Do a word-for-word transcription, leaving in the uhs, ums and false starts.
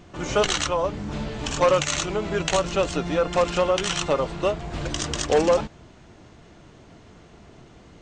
Düşen uçağın paraşütünün bir parçası. Diğer parçaları iç tarafta. Onlar